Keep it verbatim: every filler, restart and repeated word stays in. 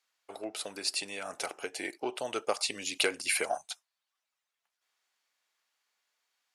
Plusieurs groupes sont destinés à interpréter autant de parties musicales différentes.